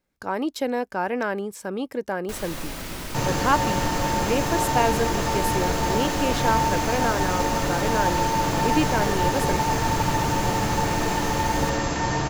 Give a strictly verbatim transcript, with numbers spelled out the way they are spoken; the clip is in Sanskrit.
कानिचन कारणानि समीकृतानि सन्ति, तथापि ब्लेफरस्पाज़म् इत्यस्य अनेकेषां प्रकरणानां कारणानि विदितानि एव सन्ति।